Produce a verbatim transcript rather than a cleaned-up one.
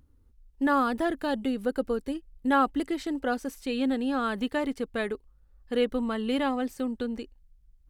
నా ఆధార్ కార్డు ఇవ్వకపోతే నా అప్లికేషన్ ప్రాసెస్ చెయ్యనని ఆ అధికారి చెప్పాడు. రేపు మళ్ళీ రావాల్సి ఉంటుంది.